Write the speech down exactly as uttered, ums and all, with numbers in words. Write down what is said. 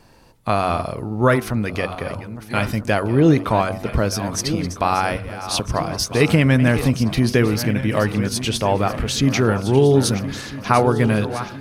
uh, right from the get-go. And I think that really caught the president's team by surprise. They came in there thinking Tuesday was going to be arguments just all about procedure and rules and how we're going to